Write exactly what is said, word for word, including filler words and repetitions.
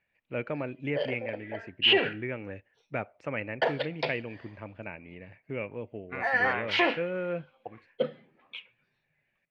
แล้วก็มาเรียบเรียงกันเป็นมิวสิกวิดีโอเป็นเรื่องเลยแบบสมัยนั้นคือไม่มีใครลงทุนทำขนาดนี้นะคือแบบโอ้โหแบบดูแล้วเออผม